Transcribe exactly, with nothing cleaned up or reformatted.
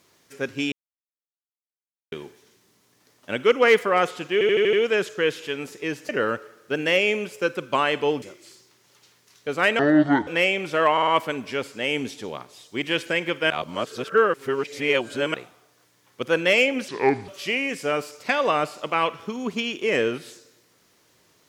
that he do. And a good way for us to do this, Christians, is to consider the names that the Bible gives. Because I know that names are often just names to us. We just think of them as a But the names of Jesus tell us about who he is